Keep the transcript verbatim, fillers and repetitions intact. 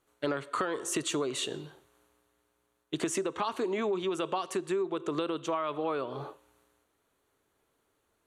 in our current situation. Because see, the prophet knew what he was about to do with the little jar of oil.